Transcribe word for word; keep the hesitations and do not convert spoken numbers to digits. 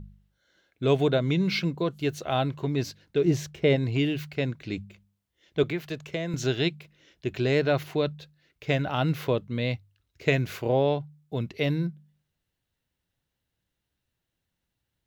Lo, wo der Menschengott jetzt ankommen ist, da ist kein Hilf, kein Klick. Da gibt es kein Zurück, de Kleider fort, kein Antwort mehr, kein Froh und En.